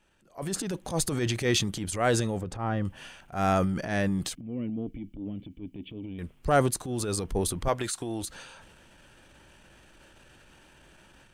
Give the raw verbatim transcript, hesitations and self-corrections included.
Obviously, the cost of education keeps rising over time, um, and more and more people want to put their children in private schools as opposed to public schools.